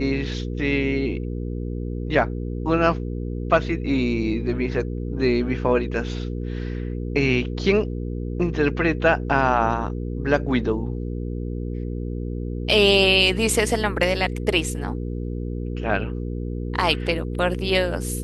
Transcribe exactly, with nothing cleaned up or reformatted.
Este, ya, una fácil y de mis, de mis favoritas. Eh, ¿quién interpreta a Black Widow? Eh, dices el nombre de la actriz, ¿no? Claro. Ay, pero por Dios.